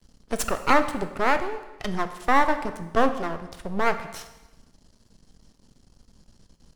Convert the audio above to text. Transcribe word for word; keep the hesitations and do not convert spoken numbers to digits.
Let's go out to the garden and help Father get the boat loaded for market.